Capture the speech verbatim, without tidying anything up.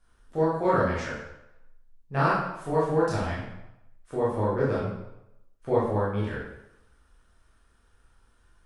four quarter measure. Not four four time, four four rhythm, four four meter.